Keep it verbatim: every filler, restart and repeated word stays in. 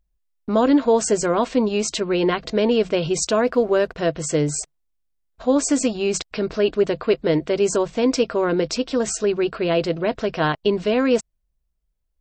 Modern horses are often used to reenact many of their historical work purposes. Horses are used, complete with equipment that is authentic or a meticulously recreated replica, in various